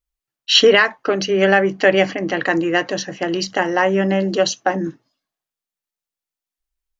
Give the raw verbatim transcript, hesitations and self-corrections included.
Chirac consiguió la victoria frente al candidato socialista Lionel Jospin.